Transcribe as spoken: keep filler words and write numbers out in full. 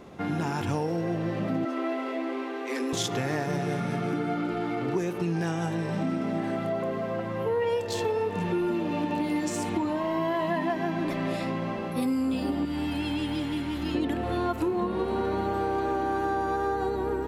Not whole, instead with none. Reaching through this world in need of one.